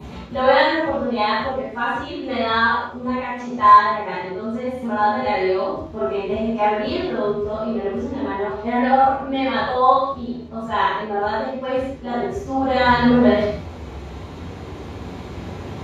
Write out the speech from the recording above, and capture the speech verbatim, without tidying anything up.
Le voy a dar una oportunidad porque fácil me da una cachetada en la cara. Entonces, en verdad me la dio porque desde que abrí el producto y me lo puse en la mano, el olor me mató y, o sea, en verdad después la textura, no me